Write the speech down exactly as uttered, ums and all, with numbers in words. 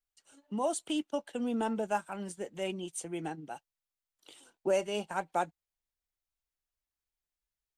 Most people can remember the hands that they need to remember, where they had bad